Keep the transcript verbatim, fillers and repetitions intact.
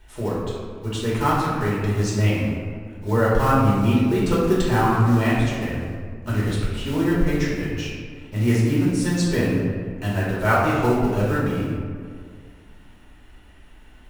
fort, which they consecrated to his name, whereupon he immediately took the town of New Amsterdam under his peculiar patronage, and he has even since been, and I devoutly hope will ever be,